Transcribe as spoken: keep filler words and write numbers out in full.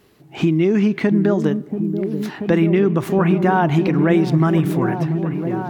He knew he couldn't build it, but he knew before he died he could raise money for it.